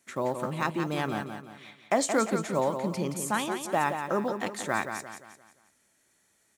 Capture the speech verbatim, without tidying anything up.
Control from Happy Mama. Estro Control contains science-backed herbal extracts